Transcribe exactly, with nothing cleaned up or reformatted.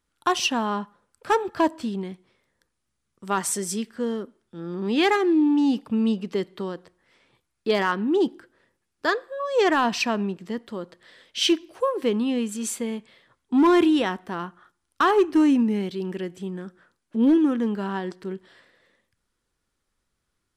Așa, cam ca tine. Va să zic că nu era mic, mic de tot. Era mic, dar nu era așa mic de tot. Și cum veni îi zise: Măria ta, ai doi meri în grădină, unul lângă altul.